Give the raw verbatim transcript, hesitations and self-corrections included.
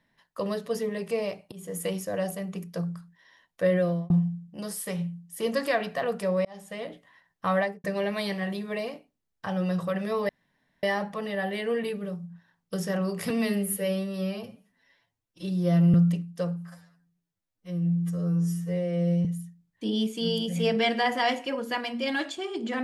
¿Cómo es posible que hice seis horas en TikTok? Pero no sé, siento que ahorita lo que voy a hacer, ahora que tengo la mañana libre, a lo mejor me voy a poner a leer un libro, o sea, algo que me enseñe y ya no TikTok. Entonces, Sí, no sí, sí, es sé. verdad. Sabes que justamente anoche yo